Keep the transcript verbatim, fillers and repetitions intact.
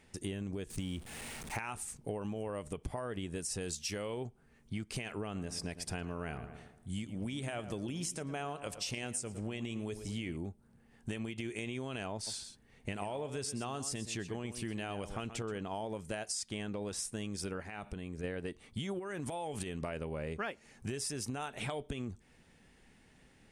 in with the half or more of the party that says, Joe, you can't run this next time around. You, we have the least amount of chance of winning with you than we do anyone else. And all of this nonsense you're going through now with Hunter and all of that scandalous things that are happening there that you were involved in, by the way. Right. This is not helping